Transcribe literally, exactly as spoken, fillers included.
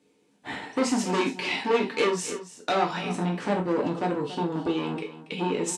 This is Luke. Luke is, oh, he's an incredible, incredible human being. He is